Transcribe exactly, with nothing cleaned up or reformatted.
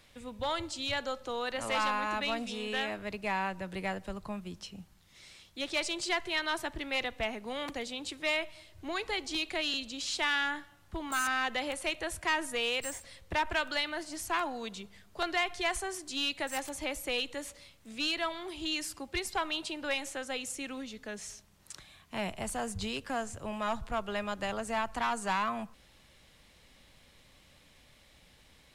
Bom dia, doutora. Olá, seja muito bem-vinda. Bom dia, obrigada. Obrigada pelo convite. E aqui a gente já tem a nossa primeira pergunta. A gente vê muita dica aí de chá, pomada, receitas caseiras para problemas de saúde. Quando é que essas dicas, essas receitas viram um risco, principalmente em doenças aí cirúrgicas? É, essas dicas, o maior problema delas é atrasar um